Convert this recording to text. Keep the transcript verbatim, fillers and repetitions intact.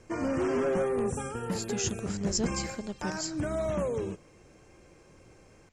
сто шагов назад тихо на пальцах.